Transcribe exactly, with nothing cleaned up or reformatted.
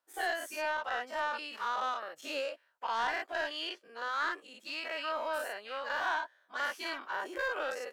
सस्य पञ्चविधामध्ये पारत्वनि स्नान् इत्येतयोः संयोगः मह्यम् अधिकं रोचते।